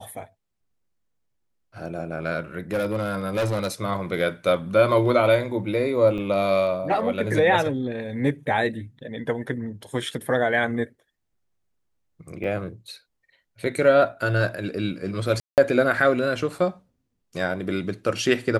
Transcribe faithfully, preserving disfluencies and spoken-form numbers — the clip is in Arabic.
تحفه. آه، لا لا لا، الرجاله دول انا لازم أنا اسمعهم بجد. طب ده موجود على ينجو بلاي ولا لا، ولا ممكن نزل تلاقيه على مثلا؟ النت عادي، يعني انت ممكن تخش تتفرج عليه على النت. جامد. فكره انا ال- ال- المسلسلات اللي انا احاول ان انا اشوفها، يعني بال- بالترشيح كده